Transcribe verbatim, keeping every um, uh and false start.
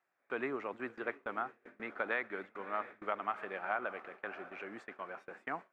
interpeller aujourd'hui directement mes collègues du gouvernement fédéral avec lesquels j'ai déjà eu ces conversations